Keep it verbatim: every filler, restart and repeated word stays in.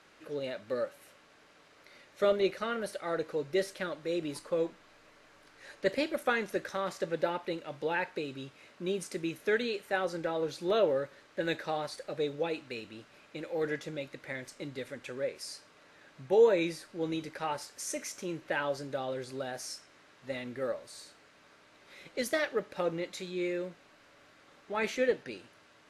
equally at birth. From the Economist article, Discount Babies, quote, the paper finds the cost of adopting a black baby needs to be thirty-eight thousand dollars lower than the cost of a white baby in order to make the parents indifferent to race. Boys will need to cost sixteen thousand dollars less than girls. Is that repugnant to you? Why should it be?